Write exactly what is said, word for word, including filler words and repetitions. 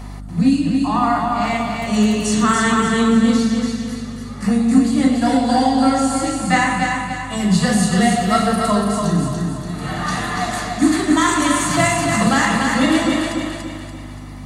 We are at a time in history when you can no longer sit back and just let other folks do. You cannot expect black women